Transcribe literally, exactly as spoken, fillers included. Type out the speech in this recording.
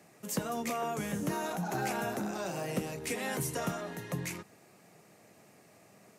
Tomorrow and I, I can't stop.